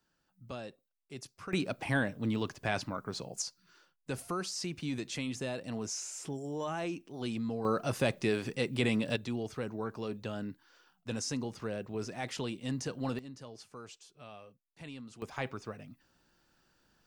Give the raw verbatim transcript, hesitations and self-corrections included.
but it's pretty apparent when you look at the Passmark results. The first C P U that changed that and was slightly more effective at getting a dual thread workload done than a single thread was actually Intel, one of the Intel's first uh, Pentiums with hyperthreading.